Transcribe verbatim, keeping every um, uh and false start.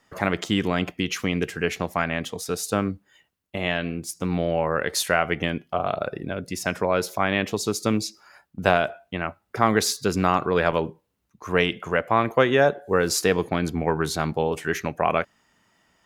kind of a key link between the traditional financial system and the more extravagant, uh, you know, decentralized financial systems that, you know, Congress does not really have a great grip on quite yet, whereas stablecoins more resemble traditional products.